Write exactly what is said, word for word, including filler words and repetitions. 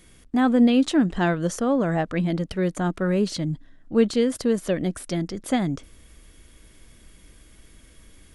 Now the nature and power of the soul are apprehended through its operation, which is to a certain extent its end.